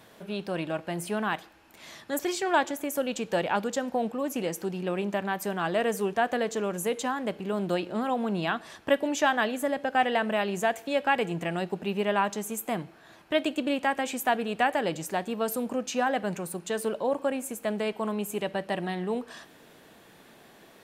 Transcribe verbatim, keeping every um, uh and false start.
viitorilor pensionari. În sprijinul acestei solicitări aducem concluziile studiilor internaționale, rezultatele celor zece ani de pilon doi în România, precum și analizele pe care le-am realizat fiecare dintre noi cu privire la acest sistem. Predictibilitatea și stabilitatea legislativă sunt cruciale pentru succesul oricărui sistem de economisire pe termen lung,